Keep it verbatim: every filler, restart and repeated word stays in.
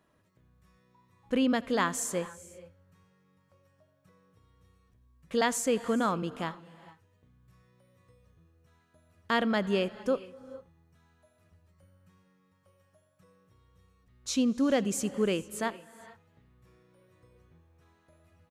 Prima classe. Classe economica. Armadietto. Cintura di sicurezza.